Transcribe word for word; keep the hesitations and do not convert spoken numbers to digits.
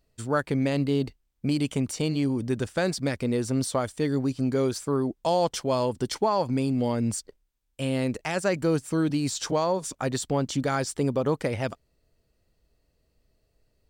recommended me to continue the defense mechanisms, so I figured we can go through all twelve, the twelve main ones. And as I go through these twelve, I just want you guys to think about, okay, have